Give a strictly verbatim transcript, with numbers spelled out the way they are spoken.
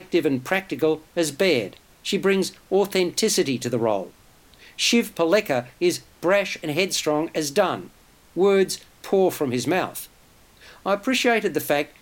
active and practical as Baird. She brings authenticity to the role. Shiv Palekar is brash and headstrong as Dunn. Words pour from his mouth. I appreciated the fact